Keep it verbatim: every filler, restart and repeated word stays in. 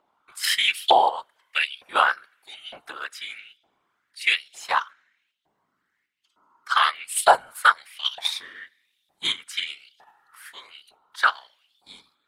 契佛本愿功德经卷下，唐三藏法师译经奉诏译。